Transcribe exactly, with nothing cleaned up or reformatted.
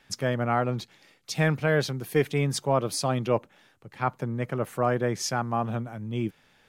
game in Ireland. Ten players from the fifteen squad have signed up, but captain Nicola Friday, Sam Monaghan and Niamh